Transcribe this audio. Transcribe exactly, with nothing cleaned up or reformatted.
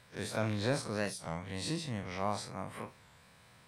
То есть там нельзя сказать, там, принесите мне, пожалуйста, там, фрукт.